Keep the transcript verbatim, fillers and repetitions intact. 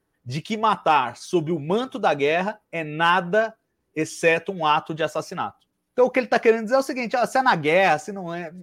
de que matar sob o manto da guerra é nada exceto um ato de assassinato. Então o que ele está querendo dizer é o seguinte, ah, se é na guerra, se não é...